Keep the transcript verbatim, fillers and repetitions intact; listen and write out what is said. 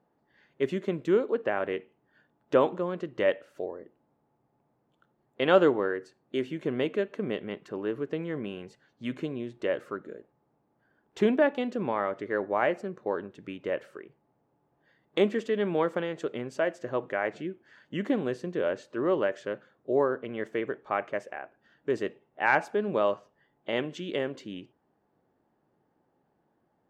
If you can do it without it, don't go into debt for it. In other words, if you can make a commitment to live within your means, you can use debt for good. Tune back in tomorrow to hear why it's important to be debt-free. Interested in more financial insights to help guide you? You can listen to us through Alexa or in your favorite podcast app. Visit Aspen Wealth M G M T